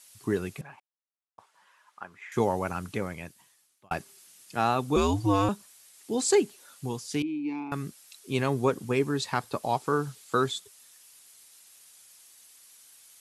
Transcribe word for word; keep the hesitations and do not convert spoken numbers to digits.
really gonna. I'm sure when I'm doing it, but uh, we'll uh, we'll see. We'll see. Um, you know what waivers have to offer first.